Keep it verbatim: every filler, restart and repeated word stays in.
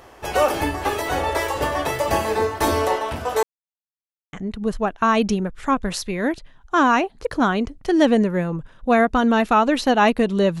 And with what I deem a proper spirit, I declined to live in the room, whereupon my father said I could live